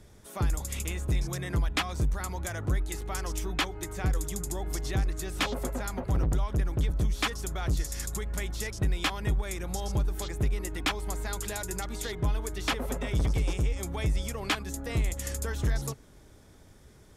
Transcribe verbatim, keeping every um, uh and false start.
Final instinct winning on my dogs is primal. Gotta break your spinal, true broke the title. You broke vagina, just hold for time. Up on a blog, they don't give two shits about you. Quick paycheck, then they on their way. The more motherfuckers thinking that they post my SoundCloud, then I'll be straight ballin' with the shit for days. You getting hit in ways that you don't understand. Third straps on